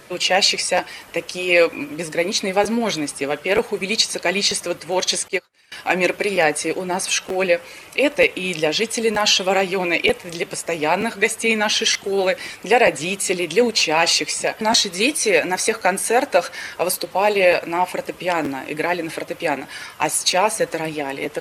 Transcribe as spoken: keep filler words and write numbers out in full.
учащихся такие безграничные возможности. Во-первых, увеличится количество творческих мероприятий у нас в школе. Это и для жителей нашего района, это для постоянных гостей нашей школы, для родителей, для учащихся. Наши дети на всех концертах выступали на фортепиано, играли на фортепиано. А сейчас это рояли, это